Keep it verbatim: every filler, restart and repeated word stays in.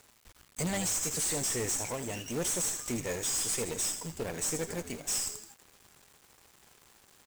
En la institución se desarrollan diversas actividades sociales, culturales y recreativas.